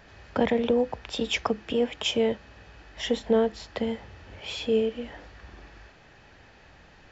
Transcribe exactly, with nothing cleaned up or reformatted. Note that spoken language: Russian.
королек птичка певчая шестнадцатая серия